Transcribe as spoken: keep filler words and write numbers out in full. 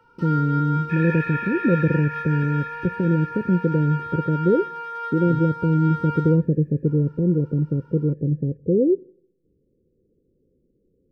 Dan mulai bacakan beberapa pesan WhatsApp yang sudah tergabung lima delapan satu dua satu satu delapan delapan satu delapan satu.